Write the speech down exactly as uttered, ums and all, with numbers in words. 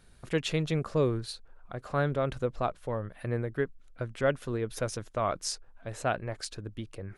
After changing clothes, I climbed onto the platform, and in the grip of dreadfully obsessive thoughts, I sat next to the beacon.